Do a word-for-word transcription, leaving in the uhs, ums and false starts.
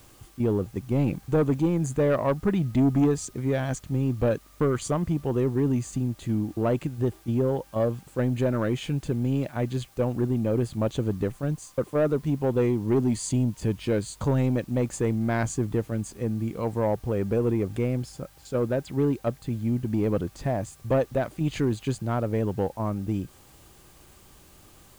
feel of the game. Though the gains there are pretty dubious if you ask me, but for some people they really seem to like the feel of frame generation. To me, I just don't really notice much of a difference, but for other people they really seem to just claim it makes a massive difference in the overall playability of games. So that's really up to you to be able to test, but that feature is just not available on the